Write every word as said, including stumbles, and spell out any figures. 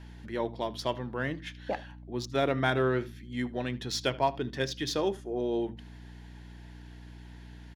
B L Club Southern Branch. Yeah. Was that a matter of you wanting to step up and test yourself, or